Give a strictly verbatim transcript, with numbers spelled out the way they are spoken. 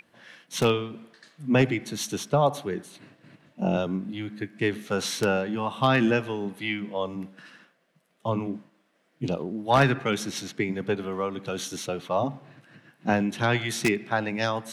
So maybe just to start with, um, you could give us uh, your high-level view on, on you know, why the process has been a bit of a roller coaster so far, and how you see it panning out